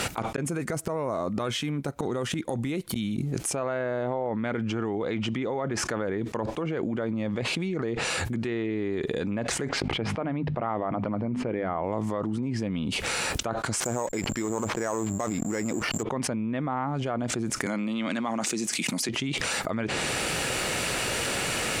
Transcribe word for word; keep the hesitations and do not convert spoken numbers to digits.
A ten se teďka stal dalším takovou další obětí celého mergeru H B O a Discovery, protože údajně ve chvíli, kdy Netflix přestane mít práva na tenhle ten seriál v různých zemích, tak se ho H B O tohle seriálu zbaví. Údajně už dokonce nemá žádné fyzické, nemá ho na fyzických nosičích.